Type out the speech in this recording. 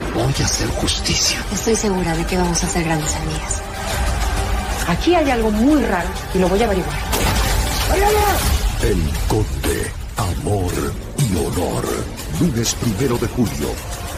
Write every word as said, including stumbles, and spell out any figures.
Voy a hacer justicia. Estoy segura de que vamos a ser grandes amigas. Aquí hay algo muy raro y lo voy a averiguar. El Conde, Amor y Honor. Lunes primero de julio.